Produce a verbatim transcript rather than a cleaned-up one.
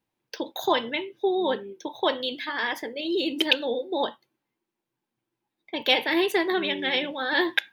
ทุกคนแม่งพูดทุกคนนินทาฉันได้ยินฉันรู้หมดแต่แกจะให้ฉันทำยังไงวะ